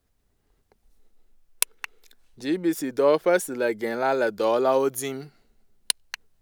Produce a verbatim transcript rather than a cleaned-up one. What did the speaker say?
G B C dɔwɔƒe si le Gɛnla le dɔwɔlawo dim.